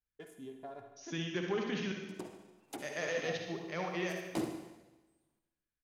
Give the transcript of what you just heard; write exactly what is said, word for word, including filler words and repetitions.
Conhecia, cara. Sim, depois pesquisa. É, é, é, é tipo, é um. É,